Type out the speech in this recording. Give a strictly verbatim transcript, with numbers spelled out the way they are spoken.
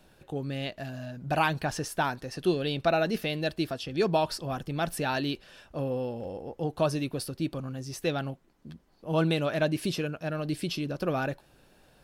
come eh, branca a sé stante. Se tu volevi imparare a difenderti facevi o box o arti marziali o, o cose di questo tipo, non esistevano, o almeno era difficile, erano difficili da trovare